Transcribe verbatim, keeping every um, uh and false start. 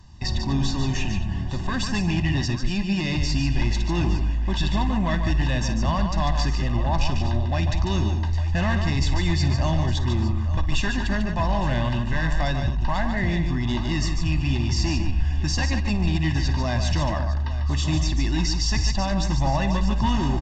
glue solution. The first thing needed is a P V A C-based glue, which is normally marketed as a non-toxic and washable white glue. In our case, we're using Elmer's glue, but be sure to turn the bottle around and verify that the primary ingredient is P V A C. The second thing needed is a glass jar, which needs to be at least six times the volume of the glue